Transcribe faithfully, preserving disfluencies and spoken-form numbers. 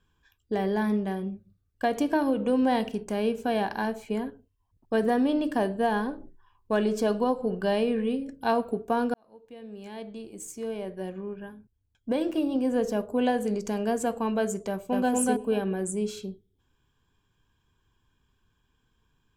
la London. Katika huduma ya kitaifa ya afya, wadhamini kadhaa walichagua kugairi au kupanga upya miadi isiyo ya dharura. Benki nyingi za chakula zilitangaza kwamba zitafunga siku ya mazishi.